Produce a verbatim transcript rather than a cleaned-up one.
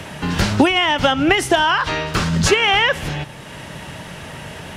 We have uh, Mister Jeff